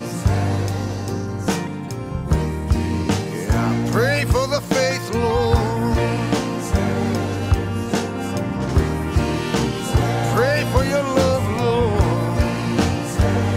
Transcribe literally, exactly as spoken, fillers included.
Yeah, I pray for the faith, Lord. Pray for your love, Lord.